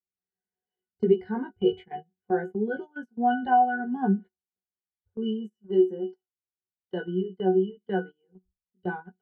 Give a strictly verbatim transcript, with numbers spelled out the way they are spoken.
To become a patron for as little as one dollar a month, please visit w w w dot